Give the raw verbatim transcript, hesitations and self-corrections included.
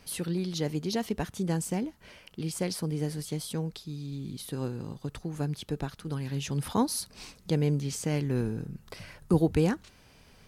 Sur l'île, j'avais déjà fait partie d'un C E L. Les C E L sont des associations qui se retrouvent un petit peu partout dans les régions de France. Il y a même des C E L euh, européens.